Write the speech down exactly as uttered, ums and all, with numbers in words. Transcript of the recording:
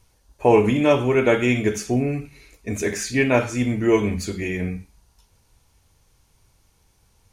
Paul Wiener wurde dagegen gezwungen, ins Exil nach Siebenbürgen zu gehen.